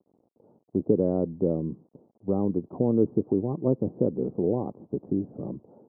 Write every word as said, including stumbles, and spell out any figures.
We could add um, rounded corners if we want. Like I said, there's lots to choose from.